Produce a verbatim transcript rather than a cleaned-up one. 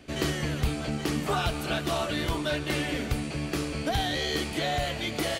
Βάτρα κοριούμενη, hey, και